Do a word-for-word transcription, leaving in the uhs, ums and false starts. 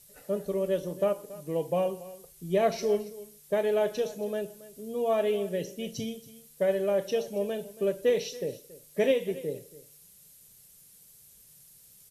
într-un rezultat global, Iașul, care la acest moment nu are investiții, care la acest moment plătește credite